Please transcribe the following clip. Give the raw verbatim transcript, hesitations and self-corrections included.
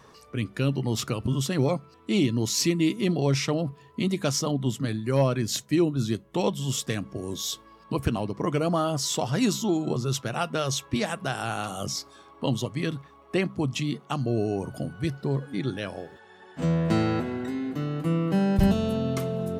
Brincando nos Campos do Senhor, e no Cine Emotion, indicação dos melhores filmes de todos os tempos. No final do programa, sorriso, as esperadas piadas. Vamos ouvir Tempo de Amor, com Vitor e Léo.